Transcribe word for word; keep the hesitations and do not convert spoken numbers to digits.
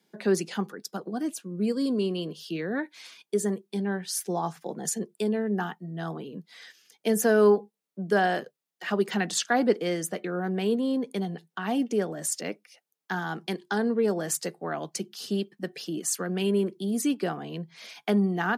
cozy comforts. But what it's really meaning here is an inner slothfulness, an inner not knowing. And so the how we kind of describe it is that you're remaining in an idealistic, um, an unrealistic world to keep the peace, remaining easygoing and not